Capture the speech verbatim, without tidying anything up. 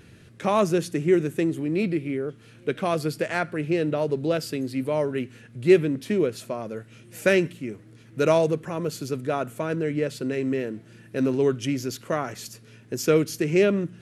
Cause us to hear the things we need to hear, to cause us to apprehend all the blessings You've already given to us, Father. Thank You that all the promises of God find their yes and amen in the Lord Jesus Christ. And so it's to Him